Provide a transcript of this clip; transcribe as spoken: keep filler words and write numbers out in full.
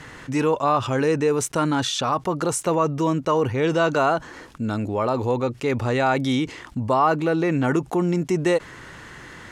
ದಿರೋ ಆ ಹಳೇ ದೇವಸ್ಥಾನ ಶಾಪಗ್ರಸ್ತವಾದ್ದು ಅಂತ ಅವ್ರು ಹೇಳ್ದಾಗ ನಂಗೆ ಒಳಗೆ ಹೋಗಕ್ಕೆ ಭಯ ಆಗಿ ಬಾಗ್ಲಲ್ಲೇ ನಡುಕ್ಕೊಂಡು ನಿಂತಿದ್ದೆ.